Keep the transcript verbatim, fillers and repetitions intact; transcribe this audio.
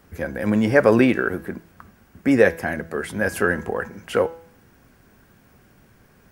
And when you have a leader who could be that kind of person, that's very important. So